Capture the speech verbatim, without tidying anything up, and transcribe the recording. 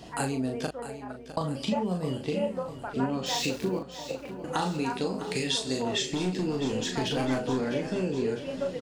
alimentar continuamente nos sitúa en un ámbito que es del Espíritu de Dios, que es la naturaleza de Dios,